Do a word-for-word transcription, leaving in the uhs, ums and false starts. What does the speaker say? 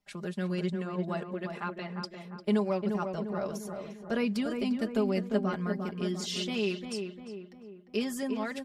There's no way to know what would have happened in a world without Bill Gross. But I do think that the way the bond market is shaped is in large